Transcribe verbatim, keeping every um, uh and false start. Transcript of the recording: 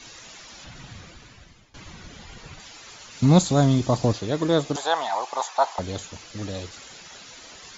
Мы с вами не похожи. Я гуляю с друзьями, а вы просто так по лесу гуляете.